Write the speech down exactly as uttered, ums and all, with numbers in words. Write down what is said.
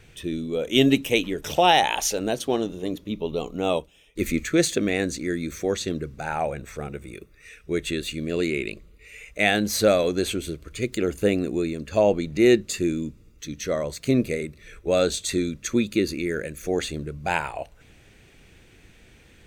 to uh, indicate your class, and that's one of the things people don't know. If you twist a man's ear, you force him to bow in front of you, which is humiliating. And so this was a particular thing that William Talby did to, to Charles Kincaid, was to tweak his ear and force him to bow.